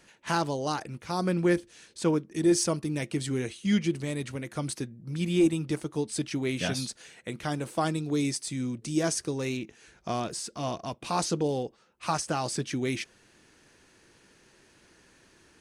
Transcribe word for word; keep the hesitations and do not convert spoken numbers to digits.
have a lot in common with. So it, it is something that gives you a huge advantage when it comes to mediating difficult situations yes. and kind of finding ways to de-escalate uh, a, a possible hostile situation.